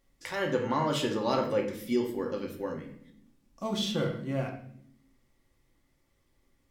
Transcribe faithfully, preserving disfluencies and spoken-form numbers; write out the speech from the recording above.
kind of demolishes a lot of like the feel for of it for me. Oh sure, yeah.